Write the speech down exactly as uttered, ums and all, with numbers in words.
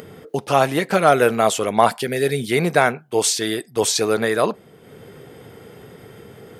O tahliye kararlarından sonra mahkemelerin yeniden dosyayı dosyalarını ele alıp